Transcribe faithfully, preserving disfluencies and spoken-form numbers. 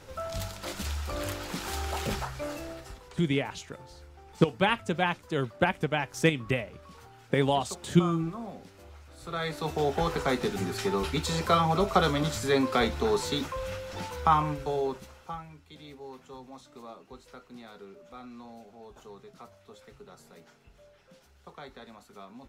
to the Astros. So back to back, or back to back, same day, they lost two. スライス方法って書いてるんですけど、いちじかんほど軽めに自然解凍し、パン棒、パン切り包丁もしくはご自宅にある万能包丁でカットしてくださいと書いてありますが、も